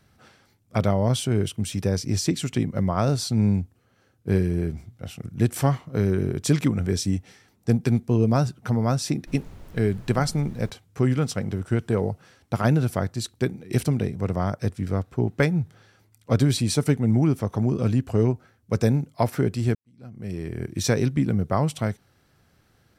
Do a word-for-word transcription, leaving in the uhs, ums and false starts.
Og der er også, skal man sige, deres E S C-system er meget sådan, øh, altså lidt for øh, tilgivende, vil jeg sige. Den, den bryder meget, kommer meget sent ind. Øh, det var sådan, at på Jyllandsringen, da vi kørte derover, der regnede det faktisk den eftermiddag, hvor det var, at vi var på banen. Og det vil sige, så fik man mulighed for at komme ud og lige prøve, hvordan opfører de her biler, med, især elbiler med bagstræk.